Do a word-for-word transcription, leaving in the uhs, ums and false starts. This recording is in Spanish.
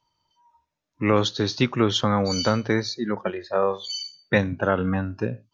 Los testículos son abundantes y localizados ventralmente.